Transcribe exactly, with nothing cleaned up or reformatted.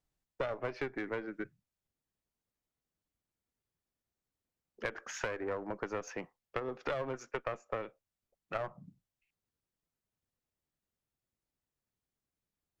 Tá, faz sentido, faz sentido. É de que série? Alguma coisa assim. Para pelo menos tentar citar. Não?